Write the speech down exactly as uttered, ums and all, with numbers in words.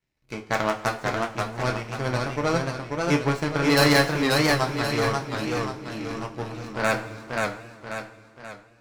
que Carvajal como al inicio de la temporada, y pues en realidad ya en realidad ya más mayor, no podemos esperar, esperar.